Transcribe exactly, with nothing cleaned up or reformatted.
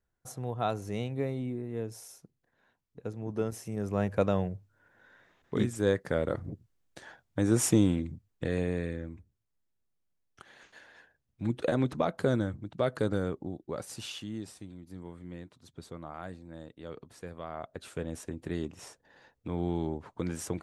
máximo Rasengan e, e as, as mudancinhas lá em cada um. E Pois é, cara. Mas assim, é muito, é muito bacana, muito bacana o, o assistir assim, o desenvolvimento dos personagens, né? E a- observar a diferença entre eles. No, quando eles são